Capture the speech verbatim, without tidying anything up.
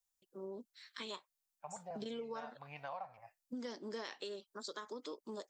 Itu kayak Kamu jangan di luar menghina orang ya? Enggak, enggak. Eh, maksud aku tuh enggak